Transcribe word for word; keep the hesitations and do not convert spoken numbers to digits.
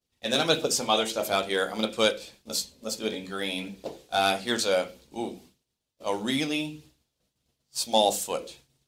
And then I'm going to put some other stuff out here. I'm going to put, let's let's do it in green. Uh, here's a, ooh, a really small foot.